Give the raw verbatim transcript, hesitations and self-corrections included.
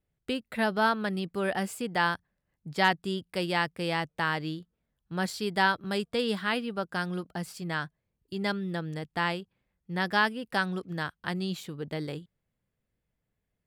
ꯄꯤꯛꯈ꯭ꯔꯕ ꯃꯅꯤꯄꯨꯔ ꯑꯁꯤꯗ ꯖꯥꯇꯤ ꯀꯌꯥ ꯀꯌꯥ ꯇꯥꯔꯤ, ꯃꯁꯤꯗ ꯃꯩꯇꯩ ꯍꯥꯏꯔꯤꯕ ꯀꯥꯡꯂꯨꯞ ꯑꯁꯤꯅ ꯏꯅꯝ ꯅꯝꯅ ꯇꯥꯏ, ꯅꯥꯒꯥꯒꯤ ꯀꯥꯡꯂꯨꯞꯅ ꯑꯅꯤꯁꯨꯕꯗ ꯂꯩ꯫